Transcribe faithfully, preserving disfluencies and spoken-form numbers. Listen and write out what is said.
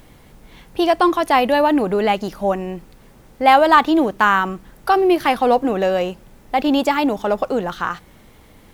พี่ก็ต้องเข้าใจด้วยว่าหนูดูแลกี่คนแล้วเวลาที่หนูตามก็ไม่มีใครเคารพหนูเลยและทีนี้จะให้หนูเคารพคนอื่นเหรอคะ